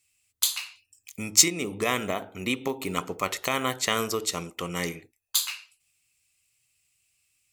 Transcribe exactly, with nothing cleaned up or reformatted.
Nchini Uganda ndipo kinapopatikana chanzo cha mto Nile.